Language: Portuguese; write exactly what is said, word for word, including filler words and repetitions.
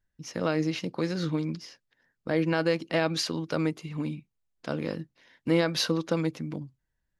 E, sei lá, existem coisas ruins, mas nada é, é absolutamente ruim, tá ligado? Nem absolutamente bom.